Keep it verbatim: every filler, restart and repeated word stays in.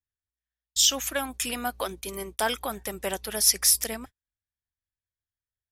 Sufre un clima continental con temperaturas extremas.